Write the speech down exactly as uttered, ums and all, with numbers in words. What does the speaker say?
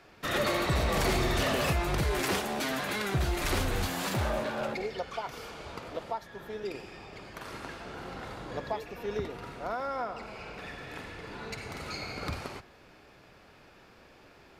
Ini lepas, lepas to filling, lepas to filling. Ah.